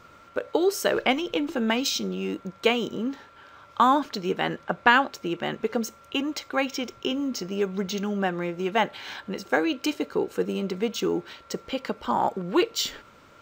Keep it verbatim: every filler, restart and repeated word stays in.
but also any information you gain after the event about the event becomes integrated into the original memory of the event, and it's very difficult for the individual to pick apart which